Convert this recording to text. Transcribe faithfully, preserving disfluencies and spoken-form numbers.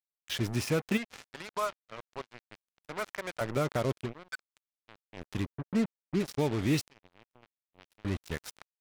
шестьдесят три, либо пользуйтесь смс-ками, тогда короткий номер тридцать три и слово «Вести» или текст.